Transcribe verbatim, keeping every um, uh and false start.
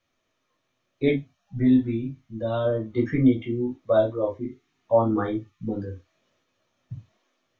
It will be the definitive biography on my mother.